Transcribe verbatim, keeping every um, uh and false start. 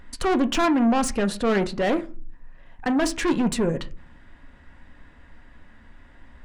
has told a charming Moscow story today, and must treat you to it.